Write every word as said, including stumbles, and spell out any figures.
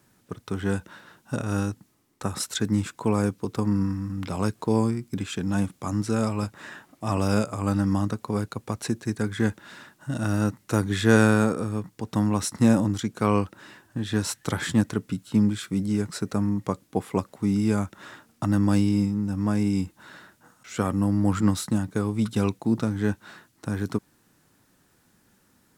protože ta střední škola je potom daleko, když jedna je v Panze, ale, ale, ale nemá takové kapacity, takže, takže potom vlastně on říkal, že strašně trpí tím, když vidí, jak se tam pak poflakují a, a nemají, nemají žádnou možnost nějakého výdělku, takže, takže to